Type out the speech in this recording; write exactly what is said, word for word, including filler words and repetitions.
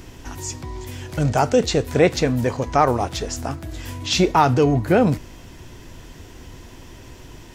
Îndată ce trecem de hotarul acesta și adăugăm